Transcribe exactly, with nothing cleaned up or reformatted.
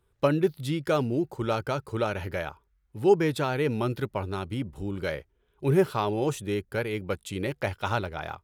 پنڈت جی کا منہ کھلا کا کھلا رہ گیا، وہ بے چارے منتر پڑھنا بھی بھول گئے، انہیں خاموش دیکھ کر ایک بچی نے قہقہہ لگایا۔